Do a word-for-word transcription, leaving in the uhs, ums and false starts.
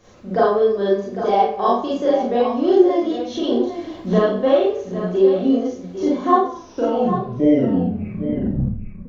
Government debt officers regularly change the banks they use to help pay